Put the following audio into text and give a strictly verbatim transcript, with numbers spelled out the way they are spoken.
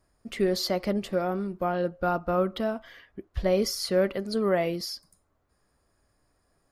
to a second term while Barbotta placed third in the race.